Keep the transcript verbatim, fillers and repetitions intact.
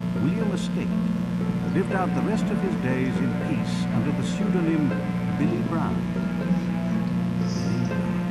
William escaped, lived out the rest of his days in peace under the pseudonym Billy Brown.